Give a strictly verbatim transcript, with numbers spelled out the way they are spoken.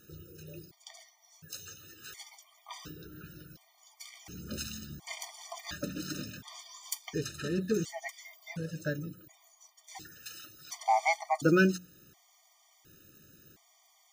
Itu itu tadi teman